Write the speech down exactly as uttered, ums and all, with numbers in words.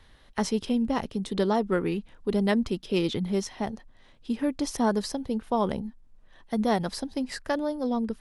As he came back into the library with an empty cage in his hand, he heard the sound of something falling, and then of something scuttling along the